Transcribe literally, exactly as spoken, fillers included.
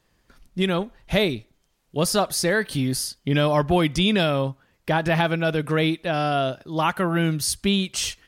you know, hey, what's up, Syracuse? You know, our boy Dino got to have another great uh, locker room speech